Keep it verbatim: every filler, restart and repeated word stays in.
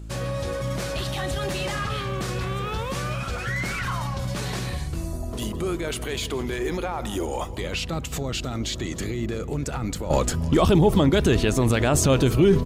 Ich kann schon wieder. Die Bürgersprechstunde im Radio. Der Stadtvorstand steht Rede und Antwort. Joachim Hofmann-Göttich ist unser Gast heute früh.